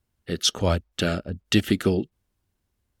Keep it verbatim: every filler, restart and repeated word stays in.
It's quite uh, a difficult